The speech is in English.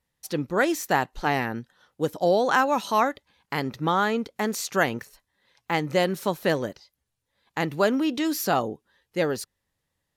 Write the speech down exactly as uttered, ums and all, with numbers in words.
embrace that plan with all our heart and mind and strength, and then fulfill it. And when we do so, there is